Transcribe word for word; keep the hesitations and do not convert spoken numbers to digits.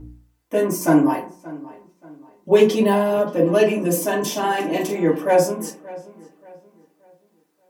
Then sunlight. Waking up and letting the sunshine enter your presence.